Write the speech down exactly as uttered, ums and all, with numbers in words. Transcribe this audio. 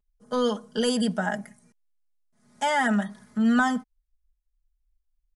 L, ladybug. M, monkey.